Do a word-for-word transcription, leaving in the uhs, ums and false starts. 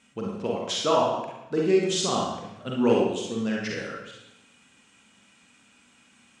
When the clock stopped, they gave a sigh and rose from their chairs.